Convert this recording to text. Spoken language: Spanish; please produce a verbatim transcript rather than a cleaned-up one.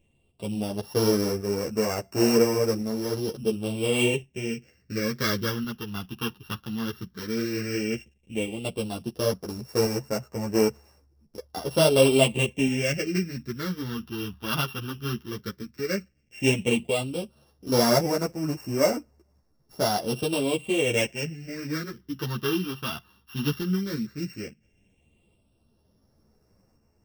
como a veces de, de, de apuro, del medio, del medio oeste, luego que haya una temática quizás como de superhéroes, luego una temática de princesas, como que, o sea, la, la creatividad es el límite, ¿no? Como que puedas hacer lo que, lo que tú quieras, siempre y cuando le hagas buena publicidad. O sea, ese negocio de verdad que es muy bueno, y como te digo, o sea, sigue siendo un edificio.